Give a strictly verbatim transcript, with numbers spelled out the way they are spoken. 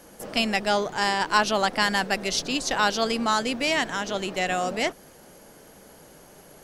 کەین لەگەڵ ئاژەڵەکانە بەگشتی چ ئاژەڵی ماڵی بێ یان ئاژەڵی دەرەوە بێت.